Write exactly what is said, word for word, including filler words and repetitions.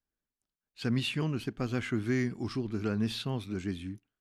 Sa mission ne s'est pas achevée au jour de la naissance de Jésus,